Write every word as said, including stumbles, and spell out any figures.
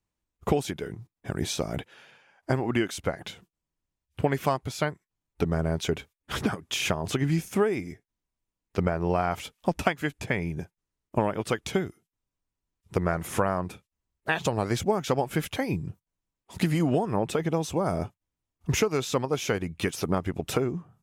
Of course you do, Harry sighed. And what would you expect? Twenty-five percent? The man answered. No chance, I'll give you three. The man laughed. I'll take fifteen. All right, you'll take two. The man frowned. That's not how this works, I want fifteen. I'll give you one, I'll take it elsewhere. I'm sure there's some other shady gits that know people too.